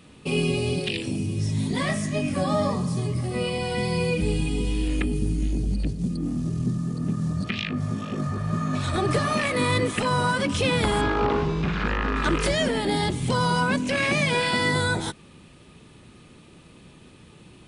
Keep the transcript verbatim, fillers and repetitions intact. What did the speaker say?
Let's be cool to create. I'm going in for the kill. I'm doing it for a thrill.